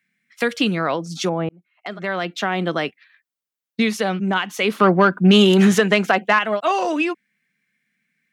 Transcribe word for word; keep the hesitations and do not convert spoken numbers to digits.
thirteen year olds join and they're like trying to like do some not safe for work memes and things like that. Or, oh, you